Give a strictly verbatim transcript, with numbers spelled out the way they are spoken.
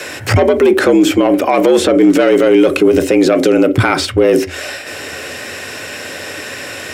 probably comes from, I've also been very, very lucky with the things I've done in the past with